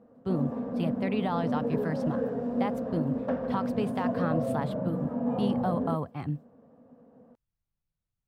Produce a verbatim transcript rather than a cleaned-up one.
Boom, to get thirty dollars off your first month. That's Boom, Talkspace.com slash Boom, B O O M.